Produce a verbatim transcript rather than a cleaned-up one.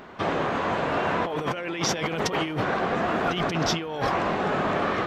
Or at the very least, they're going to put you deep into your